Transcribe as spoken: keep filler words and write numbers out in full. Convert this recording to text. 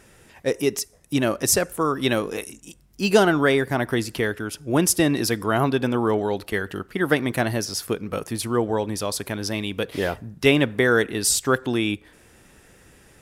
It's, you know, except for, you know, Egon and Ray are kind of crazy characters. Winston is a grounded in the real world character. Peter Venkman kind of has his foot in both. He's real world and he's also kind of zany. But yeah. Dana Barrett is strictly